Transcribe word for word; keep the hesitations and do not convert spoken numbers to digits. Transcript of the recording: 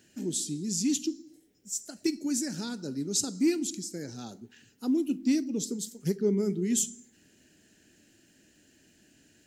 sim, existe, está, tem coisa errada ali, nós sabemos que está errado. Há muito tempo nós estamos reclamando isso.